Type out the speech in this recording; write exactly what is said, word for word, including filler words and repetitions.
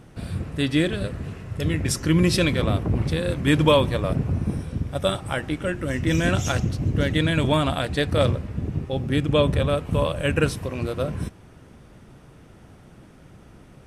तेजेर तेमी डिस्क्रिमिनेशन केलां, म्हणजे भेदभाव केला. आतां article twenty nine twenty nine one हाचे काल हो भेदभाव केला तो एड्रेस करूंक जाता.